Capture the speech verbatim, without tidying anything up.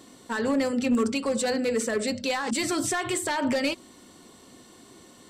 श्रद्धालुओं ने उनकी मूर्ति को जल में विसर्जित किया। जिस उत्साह के साथ गणेश